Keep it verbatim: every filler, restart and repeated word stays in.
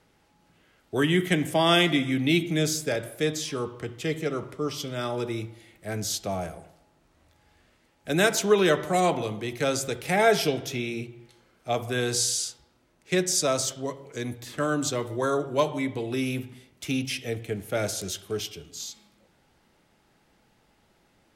where you can find a uniqueness that fits your particular personality and style. And that's really a problem, because the casualty of this hits us in terms of where what we believe, teach, and confess as Christians.